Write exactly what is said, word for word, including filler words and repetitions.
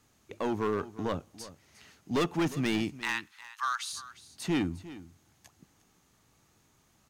overlooked. Look with me at verse two.